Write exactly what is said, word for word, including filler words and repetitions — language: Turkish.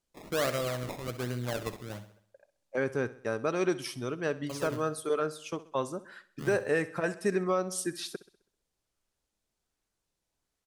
Şu aralarında sonra bölümlerde falan. Evet, evet, yani ben öyle düşünüyorum. Yani bilgisayar Anladım. mühendisi öğrencisi çok fazla. Bir de e, kaliteli mühendis yetiştirmek